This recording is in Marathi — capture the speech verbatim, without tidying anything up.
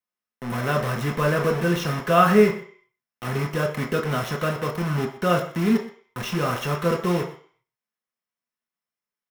मला भाजीपाल्याबद्दल शंका आहे आणि त्या कीटकनाशकांपासून मुक्त असतील अशी आशा करतो.